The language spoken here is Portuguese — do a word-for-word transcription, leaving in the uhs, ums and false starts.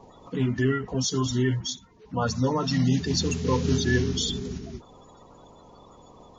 aprender com seus erros, mas não admitem seus próprios erros.